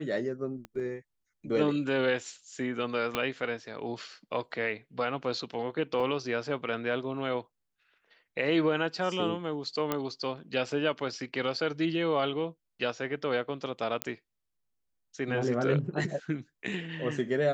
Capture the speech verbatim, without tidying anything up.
y ahí es donde duele. ¿Dónde ves? Sí, ¿dónde ves la diferencia? Uf, ok. Bueno, pues supongo que todos los días se aprende algo nuevo. Hey, buena charla, ¿no? Sí, Me gustó, me gustó. Ya sé ya, pues si quiero hacer D J o algo, ya sé que te voy a contratar a ti. Si vale, necesito. vale. O si quieres,